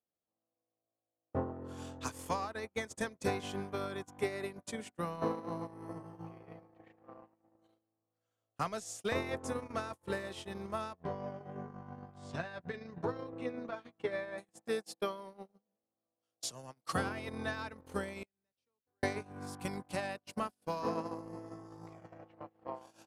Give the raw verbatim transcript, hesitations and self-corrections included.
I fought against temptation, but it's getting too strong. I'm a slave to my flesh, and my bones have been broken by casted stone. So I'm crying out and praying that your grace can catch my fall.